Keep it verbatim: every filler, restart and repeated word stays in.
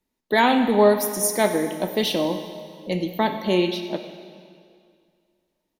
Brown dwarfs discovered official in the front page of